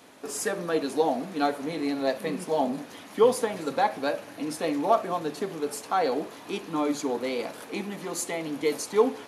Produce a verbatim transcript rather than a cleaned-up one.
seven metres long, you know, from here to the end of that fence long, if you're standing to the back of it and you're standing right behind the tip of its tail, it knows you're there. Even if you're standing dead still,